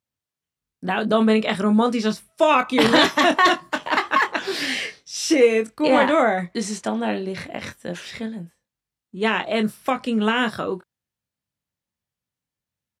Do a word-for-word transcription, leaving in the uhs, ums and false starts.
Nou, dan ben ik echt romantisch als fuck, jongen. Shit, kom ja, maar door. Dus de standaarden liggen echt uh, verschillend. Ja, en fucking laag ook.